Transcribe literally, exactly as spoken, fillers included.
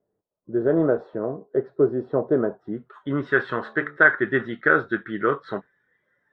Des animations, expositions thématiques, initiations, spectacles et dédicaces de pilotes sont